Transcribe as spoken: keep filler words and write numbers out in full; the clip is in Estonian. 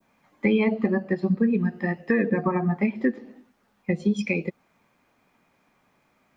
Teie ettevõttes on põhimõte, et töö peab olema tehtud ja siis käid